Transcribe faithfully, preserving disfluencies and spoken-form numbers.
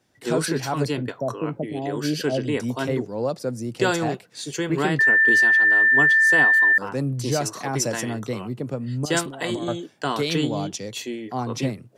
流式创建表格与流式设置列宽度，调用 StreamWriter 对象上的 Merge Cell 方法进行合并单元格，将 A 一 到 J 一 区域合并。